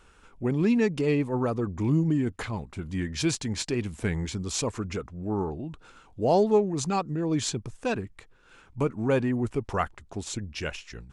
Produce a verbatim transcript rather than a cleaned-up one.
When Lena gave a rather gloomy account of the existing state of things in the suffragette world, Waldo was not merely sympathetic, but ready with a practical suggestion.